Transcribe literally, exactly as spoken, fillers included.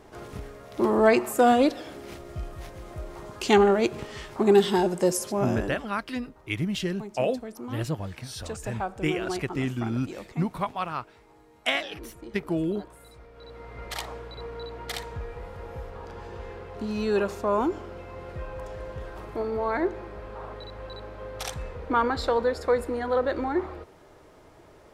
Right side. Camera right. We're gonna have this one. Madame Rachlin, Eddie Michel og Lasse Rolka. Sådan, der skal det lyde. Okay? Nu kommer der alt det gode. Beautiful. One more. Mama, shoulders towards me a little bit more.